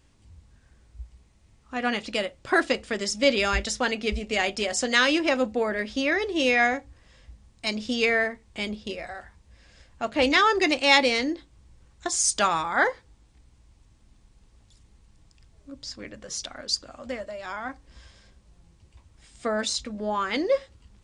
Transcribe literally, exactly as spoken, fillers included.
I don't have to get it perfect for this video. I just want to give you the idea. So now you have a border here and here and here and here. Okay, now I'm going to add in a star. Oops, where did the stars go? There they are. First one.